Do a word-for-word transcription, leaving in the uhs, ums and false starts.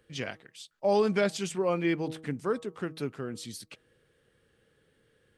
jackers. All investors were unable to convert their cryptocurrencies to